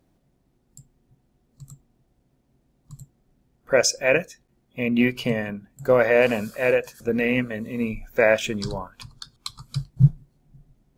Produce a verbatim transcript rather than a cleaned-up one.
press edit, and you can go ahead and edit the name in any fashion you want.